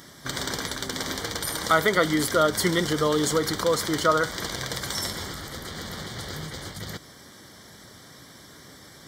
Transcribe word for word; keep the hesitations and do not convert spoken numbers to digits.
I think I used uh, two ninja abilities way too close to each other.